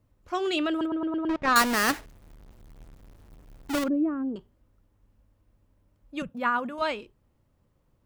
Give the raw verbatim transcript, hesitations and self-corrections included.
พรุ่งนี้มันวันการนะรู้หรือยังหยุดยาวด้วย